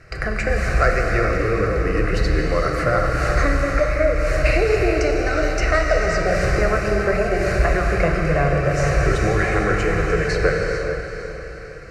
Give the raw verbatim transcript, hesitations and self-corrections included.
to come true. I think you and Luna will be interested in what I found. And look at her. Hayden did not attack Elizabeth. You're working for Hayden. I don't think I can get out of this. There's more hemorrhaging than expected.